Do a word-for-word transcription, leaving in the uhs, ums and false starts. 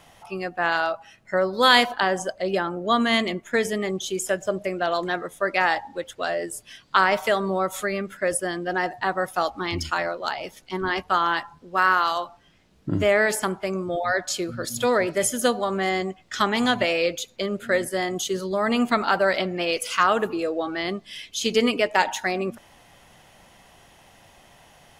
talking about her life as a young woman in prison, and she said something that I'll never forget, which was, I feel more free in prison than I've ever felt my entire life. And I thought, wow, there is something more to her story. This is a woman coming of age in prison. She's learning from other inmates how to be a woman. She didn't get that training.